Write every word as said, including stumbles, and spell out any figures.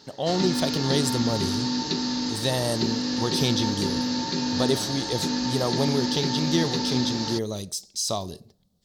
Only if I can raise the money, then we're changing gear. But if we, if you know, when we're changing gear, we're changing gear like solid.